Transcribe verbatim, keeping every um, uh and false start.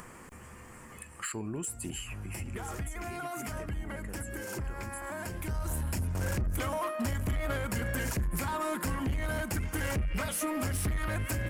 Schon lustig, wie viele Sätze wir